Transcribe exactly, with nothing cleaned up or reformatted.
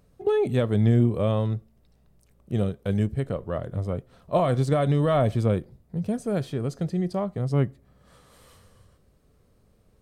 you have a new, um, you know, a new pickup ride. I was like, oh, I just got a new ride. She's like, man, cancel that shit. Let's continue talking. I was like,